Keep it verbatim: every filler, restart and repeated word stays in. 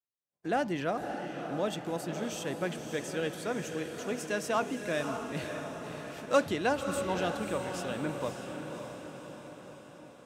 Là déjà, moi j'ai commencé le jeu, je savais pas que je pouvais accélérer et tout ça, mais je trouvais, je trouvais que c'était assez rapide quand même. Mais... ok, là je me suis mangé un truc alors que j'accélérais même pas.